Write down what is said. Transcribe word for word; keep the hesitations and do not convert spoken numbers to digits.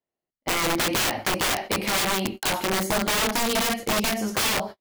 And they get, they get, it kind of, after missing a penalty, he gets, he gets his goal.